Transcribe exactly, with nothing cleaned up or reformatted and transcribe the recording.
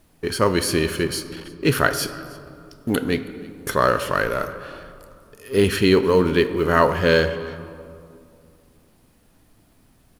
It's obviously if it's, in fact, let me clarify that. If he uploaded it without her